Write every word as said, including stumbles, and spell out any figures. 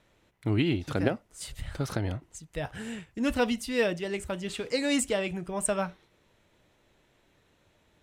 Oui, très super, bien. Super. Très très bien. Super. Une autre habituée du Alex Radio Show, Héloïse, qui est avec nous. Comment ça va ?